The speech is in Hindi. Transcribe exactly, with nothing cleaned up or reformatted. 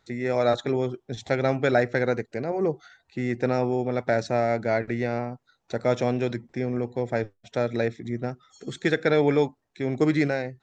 चाहिए। और आजकल वो इंस्टाग्राम पे लाइफ वगैरह दिखते हैं ना वो लोग, कि इतना वो मतलब पैसा, गाड़ियाँ, चकाचौंध जो दिखती है उन लोग को, फाइव स्टार लाइफ जीना, तो उसके चक्कर में वो लोग कि उनको भी जीना है।